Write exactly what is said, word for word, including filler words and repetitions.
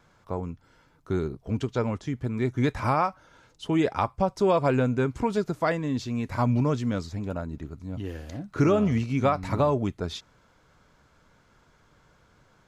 가까운 그 공적 자금을 투입했는데 그게 다 소위 아파트와 관련된 프로젝트 파이낸싱이 다 무너지면서 생겨난 일이거든요. 예. 그런 어. 위기가 음. 다가오고 있다.